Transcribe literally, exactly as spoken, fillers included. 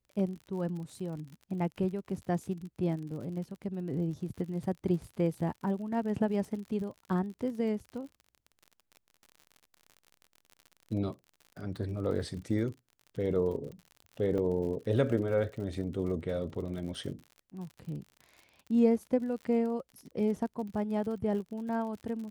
en tu emoción, en aquello que estás sintiendo, en eso que me, me dijiste, en esa tristeza. ¿Alguna vez la habías sentido antes de esto? No, antes no lo había sentido, pero, pero es la primera vez que me siento bloqueado por una emoción. Ok. ¿Y este bloqueo es acompañado de alguna otra emoción